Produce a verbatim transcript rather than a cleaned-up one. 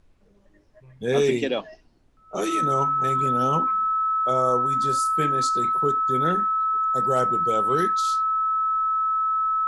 Hey. How's the kiddo? Oh, you know, hanging out. Uh, we just finished a quick dinner. I grabbed a beverage.